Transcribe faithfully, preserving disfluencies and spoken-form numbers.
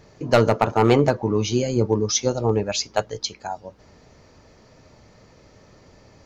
del Departament d'Ecologia i Evolució de la Universitat de Chicago.